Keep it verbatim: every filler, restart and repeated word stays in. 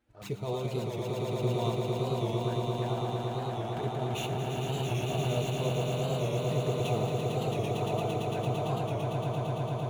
Психология ума при помощи расклада.